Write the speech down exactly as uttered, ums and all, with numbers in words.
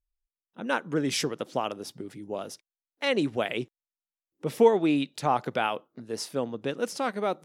I'm not really sure what the plot of this movie was. Anyway, before we talk about this film a bit, let's talk about